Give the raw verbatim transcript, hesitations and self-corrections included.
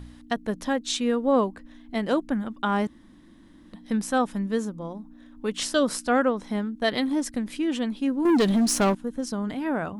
At the touch she awoke, and opened up eyes, himself invisible, which so startled him that in his confusion he wounded himself with his own arrow.